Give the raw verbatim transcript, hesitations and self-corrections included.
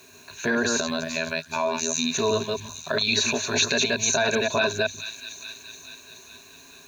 Verithermodynamic policy field are useful for studying cytoplasm.